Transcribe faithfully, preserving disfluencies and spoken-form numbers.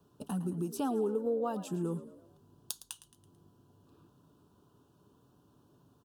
agbègbè tí àwọn olówó wà jùlọ.